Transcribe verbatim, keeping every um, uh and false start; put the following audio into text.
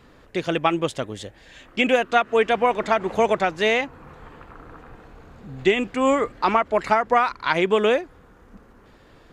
খালি বান ব্যৱস্থা কৰিছে কিন্তু এটা পৰিতাপৰ কথা দুখৰ কথা যে ড্ৰেইনটোৰ আমাৰ পথাৰৰ পৰা আহিবলৈ